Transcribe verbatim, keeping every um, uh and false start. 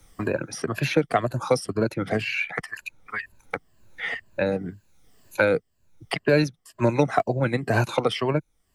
يعني بس ما فيش شركه عامه خاصه دلوقتي ما فيهاش حته الكي بي اي. ف الكي بي ايز بتضمن لهم حقهم ان انت هتخلص شغلك